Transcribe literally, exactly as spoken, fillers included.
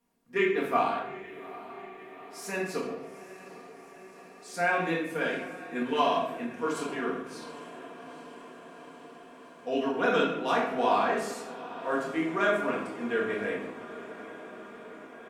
dignified, sensible, sound in faith, in love, in perseverance. Older women, likewise, are to be reverent in their behavior.